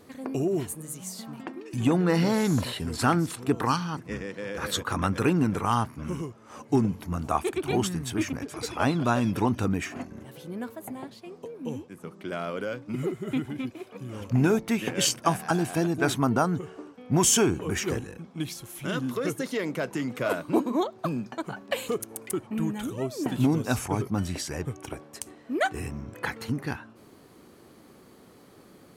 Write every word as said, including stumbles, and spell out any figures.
Oh. Lassen Sie sich's schmecken. Junge Hähnchen, sanft gebraten. Dazu kann man dringend raten. Und man darf getrost inzwischen etwas Rheinwein drunter mischen. Darf ich Ihnen noch was nachschenken? Oh, ist doch klar, oder? Nötig ist auf alle Fälle, dass man dann Mousseux bestelle. Ja, nicht so viel. Ja, Prösterchen, Katinka. Du traust dich. Nun was. Erfreut man sich Selbsttritt. Denn Katinka